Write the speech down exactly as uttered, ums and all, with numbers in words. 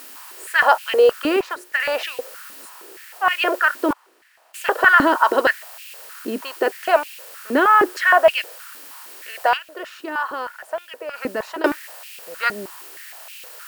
सः अनेकेषु स्तरेषु कार्यं कर्तुं सफलः अभवत् इति तथ्यं न आच्छादयत्। एतादृश्याः असङ्गतेः दर्शनं व्यग्